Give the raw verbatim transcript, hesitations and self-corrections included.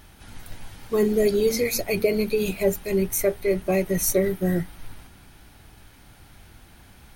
When the user's identity has been accepted by the server.